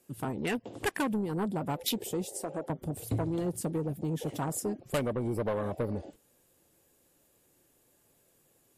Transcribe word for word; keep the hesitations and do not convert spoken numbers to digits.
Fajnie. Taka odmiana dla babci, przyjść sobie, wspominać sobie dawniejsze czasy. Fajna będzie zabawa na pewno.